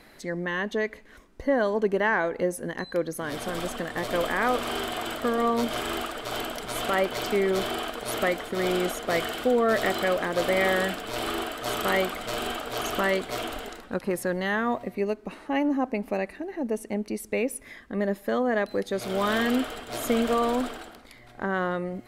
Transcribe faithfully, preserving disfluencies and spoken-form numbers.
So your magic pill to get out is an echo design. So I'm just going to echo out, curl, spike two, spike three, spike four, echo out of there, spike, spike. Okay, so now if you look behind the hopping foot, I kind of have this empty space. I'm going to fill that up with just one single um,